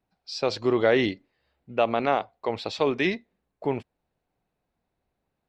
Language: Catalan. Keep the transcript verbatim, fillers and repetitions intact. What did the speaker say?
S'esgrogueí, demanà com se sol dir, confessar.